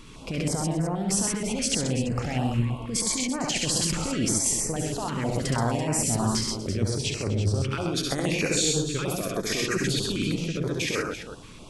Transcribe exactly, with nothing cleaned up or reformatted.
Kids on the wrong side of history in Ukraine was too much for some priests like Father Vitaly Aslant. I was anxious. I thought the church was weak, but the church